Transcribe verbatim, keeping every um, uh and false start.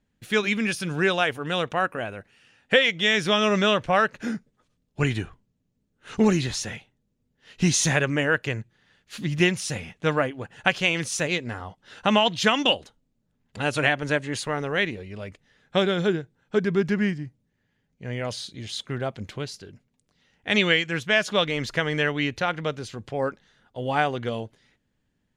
I feel even just in real life, or Miller Park rather. Hey guys, want to go to Miller Park? What do you do? What did he just say? He said American. He didn't say it the right way. I can't even say it now. I'm all jumbled. That's what happens after you swear on the radio. You're like, you know, you're all you're screwed up and twisted. Anyway, there's basketball games coming there. We had talked about this report a while ago.